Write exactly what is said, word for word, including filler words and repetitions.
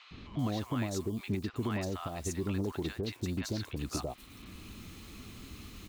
മോശമായതും മികച്ചതുമായ സാഹചര്യങ്ങളെക്കുറിച്ച് ചിന്തിക്കാൻ ശ്രമിക്കുക.